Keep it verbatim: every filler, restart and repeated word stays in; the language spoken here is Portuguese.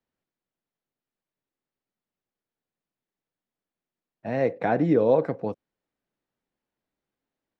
É, carioca, pô.